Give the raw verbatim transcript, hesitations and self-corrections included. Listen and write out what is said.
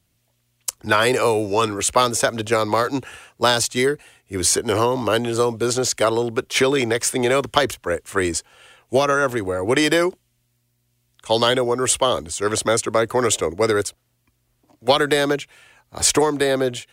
nine oh one. Respond. This happened to John Martin last year. He was sitting at home, minding his own business, got a little bit chilly. Next thing you know, the pipes freeze. Water everywhere. What do you do? Call nine oh one Respond. Service Master by Cornerstone. Whether it's water damage, uh, storm damage,